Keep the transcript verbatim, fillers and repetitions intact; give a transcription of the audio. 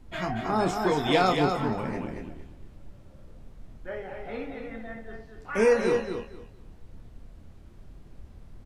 Jamás fue odiado como él. Ellos